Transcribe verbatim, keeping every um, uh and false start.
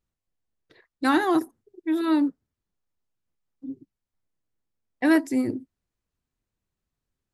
Yani aslında güzel. Evet,